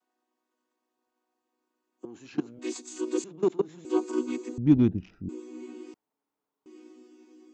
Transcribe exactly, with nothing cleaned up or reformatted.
Он сейчас бесит сюда, сюда, сюда, сюда, Бедует очень.